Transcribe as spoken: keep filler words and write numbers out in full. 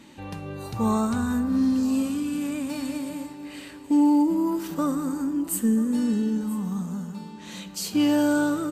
荒野无风自落，秋